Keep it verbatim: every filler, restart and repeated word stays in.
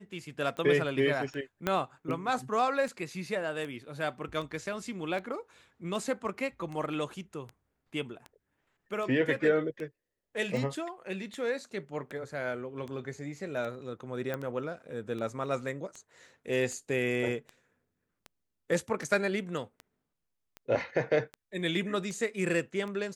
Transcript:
y si te la tomes sí, a la ligera. Sí, sí, sí. No, lo más probable es que sí sea de Davis. O sea, porque aunque sea un simulacro, no sé por qué, como relojito tiembla. Pero sí, efectivamente. El dicho, el dicho es que porque, o sea, lo, lo, lo que se dice, la, lo, como diría mi abuela, eh, de las malas lenguas, este, es porque está en el himno. En el himno dice, y retiemblen